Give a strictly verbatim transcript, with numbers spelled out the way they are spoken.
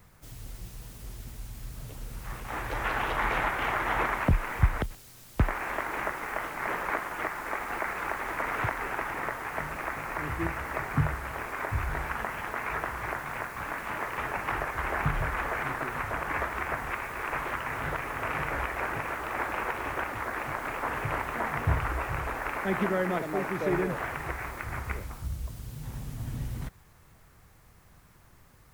Thank you very much. Please be seated.